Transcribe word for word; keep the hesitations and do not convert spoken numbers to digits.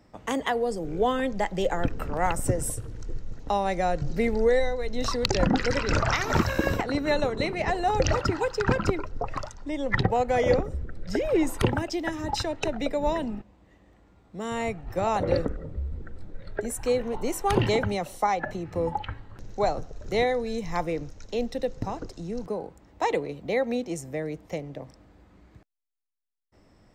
And I was warned that they are crosses. Oh my God, beware when you shoot them. Look at this. Ah, leave me alone, leave me alone. Watch him, watch him, watch him. Little bugger, you. Jeez, imagine I had shot a bigger one. My God. This gave me, this one gave me a fight, people. Well, there we have him. Into the pot you go. By the way, their meat is very tender.